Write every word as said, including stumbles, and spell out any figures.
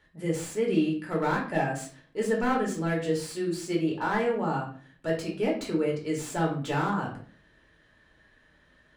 This city, Caracas, is about as large as Sioux City, Iowa, but to get to it is some job.